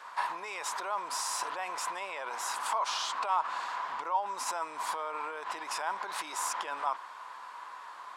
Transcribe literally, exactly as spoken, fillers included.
Nedströms längst ner, första bromsen för till exempel fisken att